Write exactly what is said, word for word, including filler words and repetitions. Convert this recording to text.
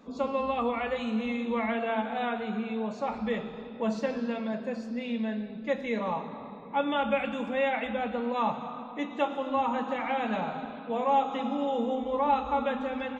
صلى الله عليه وعلى آله وصحبه وسلم تسليما كثيرا. أما بعد، فيا عباد الله، اتقوا الله تعالى وراقبوه مراقبة من